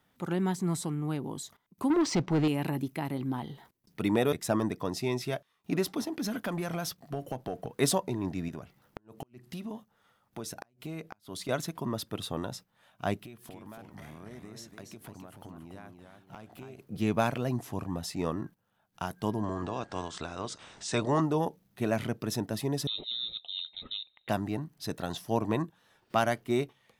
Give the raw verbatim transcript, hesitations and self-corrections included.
problemas no son nuevos. ¿Cómo se puede erradicar el mal? Primero, examen de conciencia y después empezar a cambiarlas poco a poco. Eso en lo individual. En lo colectivo, pues hay que asociarse con más personas, hay que formar redes, hay que formar comunidad, hay que llevar la información a todo mundo, a todos lados. Segundo, que las representaciones cambien, se transformen para que